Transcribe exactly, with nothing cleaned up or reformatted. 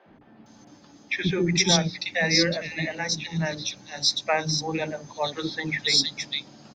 Chusoviti's career as an election manager has spanned more than a quarter-century.